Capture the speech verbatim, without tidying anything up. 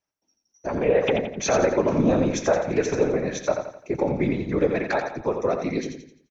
També defensà l'economia mixta i l'estat del benestar, que combini lliure mercat i corporativisme.